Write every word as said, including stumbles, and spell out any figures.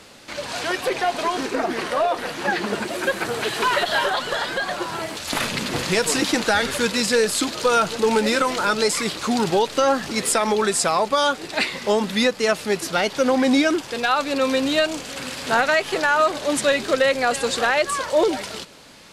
Herzlichen Dank für diese super Nominierung anlässlich Cool Water. Jetzt sind wir alle sauber und wir dürfen jetzt weiter nominieren. Genau, wir nominieren Neureichenau, unsere Kollegen aus der Schweiz und